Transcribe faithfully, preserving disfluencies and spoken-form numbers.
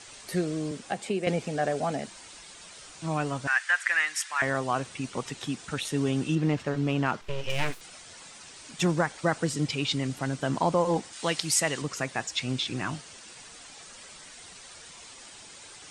to achieve anything that I wanted. Oh, I love that. That's going to inspire a lot of people to keep pursuing, even if there may not be direct representation in front of them. Although, like you said, it looks like that's changed you now.